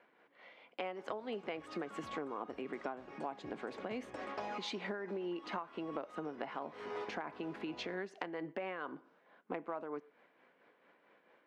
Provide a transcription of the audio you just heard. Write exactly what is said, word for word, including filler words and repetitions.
And it's only thanks to my sister-in-law that Avery got to watch in the first place, because she heard me talking about some of the health tracking features, and then bam, my brother was